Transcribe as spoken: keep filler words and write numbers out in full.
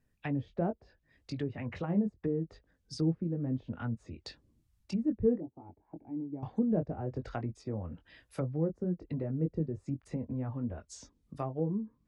Eine Stadt, die durch ein kleines Bild so viele Menschen anzieht. Diese Pilgerfahrt hat eine jahrhundertealte Tradition, verwurzelt in der Mitte des siebzehnten Jahrhunderts. Warum?